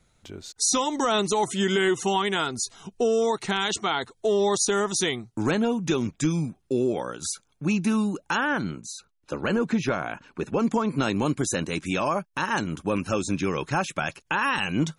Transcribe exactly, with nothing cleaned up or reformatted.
Just some brands offer you low finance, or cashback, or servicing. Renault don't do ors. We do ands. The Renault Kadjar with one point nine one percent A P R and one thousand euro cashback and